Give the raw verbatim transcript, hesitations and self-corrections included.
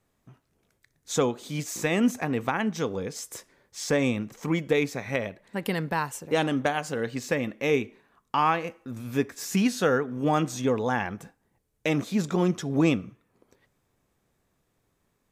So he sends an evangelist saying three days ahead. Like an ambassador. Yeah, an ambassador. He's saying, hey, I, the Caesar wants your land and he's going to win.